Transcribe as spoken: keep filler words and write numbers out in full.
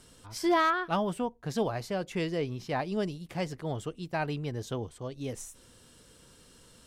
是啊，然后我说可是我还是要确认一下，因为你一开始跟我说意大利面的时候我说 yes，